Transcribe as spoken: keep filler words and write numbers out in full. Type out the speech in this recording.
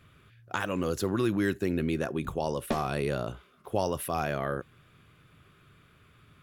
I don't know. It's a really weird thing to me that we qualify uh, qualify our